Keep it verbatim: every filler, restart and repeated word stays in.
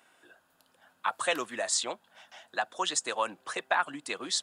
Après l'ovulation, la progestérone prépare l'utérus